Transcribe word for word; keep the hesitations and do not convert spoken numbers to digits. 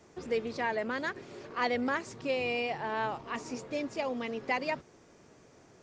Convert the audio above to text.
de Villa Alemana, además que uh, asistencia humanitaria